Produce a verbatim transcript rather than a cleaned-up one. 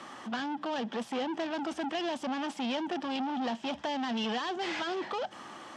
banco, el presidente del Banco Central. La semana siguiente tuvimos la fiesta de Navidad del banco